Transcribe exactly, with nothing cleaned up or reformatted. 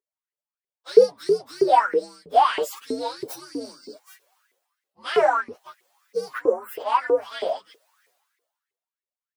E P P R E S P A T. Noun equals arrowhead.